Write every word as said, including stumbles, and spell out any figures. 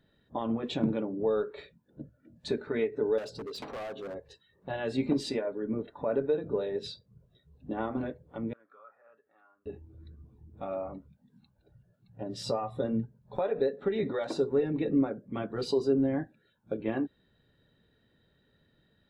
on which I'm going to work to create the rest of this project. And as you can see, I've removed quite a bit of glaze. Now I'm going to I'm going to go ahead and um, and soften quite a bit, pretty aggressively. I'm getting my my bristles in there again.